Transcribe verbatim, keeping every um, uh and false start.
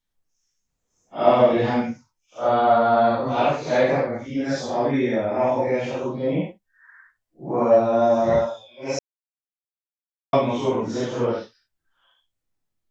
اه ريهام. فكنت عرفت ساعتها كان في ناس صحابي راحوا كده شافوا الدنيا، وناس المنصورة بالذات في الوقت.